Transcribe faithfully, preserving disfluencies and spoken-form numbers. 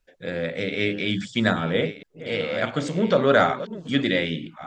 eh, e, e- e il finale. E a questo punto allora io direi